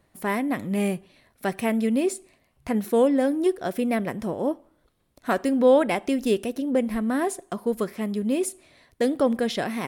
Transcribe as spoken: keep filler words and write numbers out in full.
phá nặng nề và Khan Yunis, thành phố lớn nhất ở phía nam lãnh thổ. Họ tuyên bố đã tiêu diệt các chiến binh Hamas ở khu vực Khan Yunis, tấn công cơ sở hạ